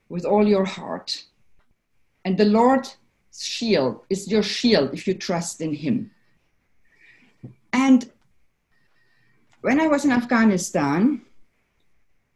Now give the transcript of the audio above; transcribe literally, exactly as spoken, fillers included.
with all your heart. And the Lord's shield is your shield if you trust in him. And when I was in Afghanistan,